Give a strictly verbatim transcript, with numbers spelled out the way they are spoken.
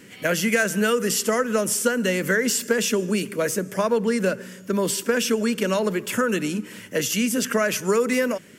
Now, as you guys know, this started on Sunday, a very special week. I said probably the, the most special week in all of eternity, as Jesus Christ rode in